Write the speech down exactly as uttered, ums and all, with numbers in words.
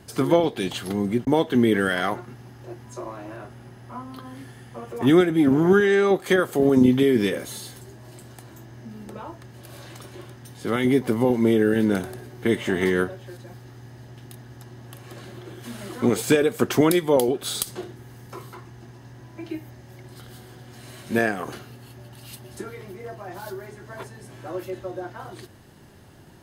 It's the voltage. We'll get the multimeter out. That's all I have. Um, and you want to be real careful when you do this. So if I can get the voltmeter in the picture here. I'm going to set it for twenty volts. Thank you. Now. Still getting beat up by high razor prices? Dollar Shave Club dot com.